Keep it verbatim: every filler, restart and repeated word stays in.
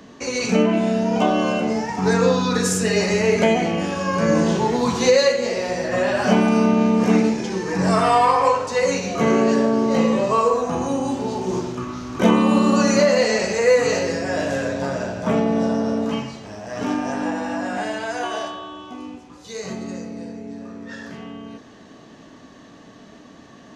Little to say, oh yeah, yeah, we can do it all day. Oh, oh yeah. Yeah, yeah, yeah, yeah.